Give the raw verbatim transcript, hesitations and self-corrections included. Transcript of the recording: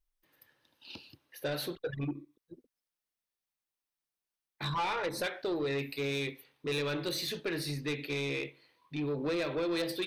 Está súper. Ajá, exacto, güey, de que me levanto así súper, así de que digo, güey, a huevo, ya estoy